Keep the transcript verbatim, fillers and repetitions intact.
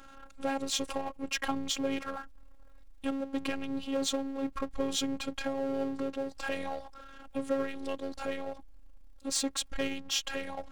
That is a thought which comes later. In the beginning he is only proposing to tell a little tale, a very little tale, a six-page tale.